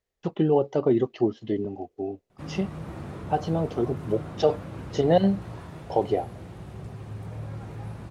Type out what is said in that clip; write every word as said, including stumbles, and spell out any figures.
이쪽 길로 갔다가 이렇게 올 수도 있는 거고, 그치? 하지만 결국 목적지는 거기야.